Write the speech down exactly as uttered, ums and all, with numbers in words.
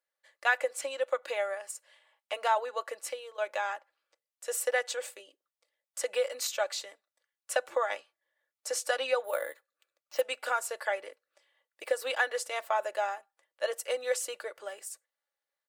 God, continue to prepare us. And God, we will continue, Lord God, to sit at your feet, to get instruction, to pray, to study your word, to be consecrated. Because we understand, Father God, that it's in your secret place